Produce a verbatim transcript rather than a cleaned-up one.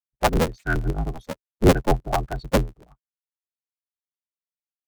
Kävellessään hän arvasi, vierakohta alkaisi tuntua.